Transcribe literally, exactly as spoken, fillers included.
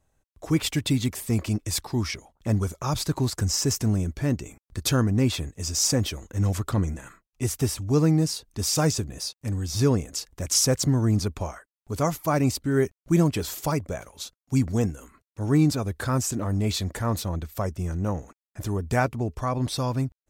Quick strategic thinking is crucial, and with obstacles consistently impending, determination is essential in overcoming them. It's this willingness, decisiveness, and resilience that sets Marines apart. With our fighting spirit, we don't just fight battles, we win them. Marines are the constant our nation counts on to fight the unknown, and through adaptable problem solving,